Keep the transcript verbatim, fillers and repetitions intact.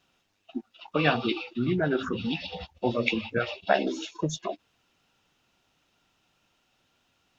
Regardez l'humanophobie provoque une peur panique constante.